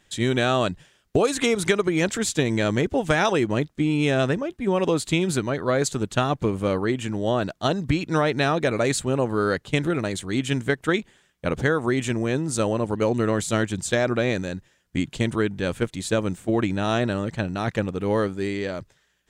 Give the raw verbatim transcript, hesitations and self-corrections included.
To you now, and boys' game is going to be interesting. Uh, Maple Valley might be uh, they might be one of those teams that might rise to the top of uh, Region One. Unbeaten right now, got a nice win over uh, Kindred, a nice region victory. Got a pair of region wins, uh, one over Milner North Sargent Saturday, and then beat Kindred uh, fifty-seven forty-nine. Another kind of knock on the door of the uh,